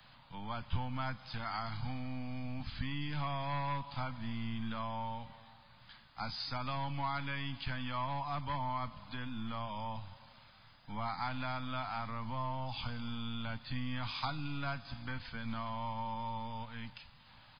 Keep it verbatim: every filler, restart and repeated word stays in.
وتمتعه فيها طويلا. السلام عليك يا أبا عبد الله وعلى الأرواح التي حلت بفنائك